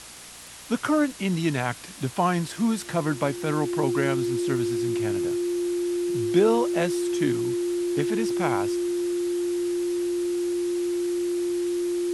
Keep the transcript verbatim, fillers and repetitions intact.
The current Indian Act defines who is covered by federal programs and services in Canada. Bill S two, if it is passed,